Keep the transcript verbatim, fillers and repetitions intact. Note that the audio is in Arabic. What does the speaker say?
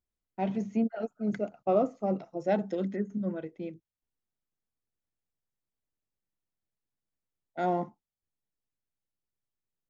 حرف السين ده اصلا س- خلاص خل- خسرت، قلت اسمه مرتين. اه.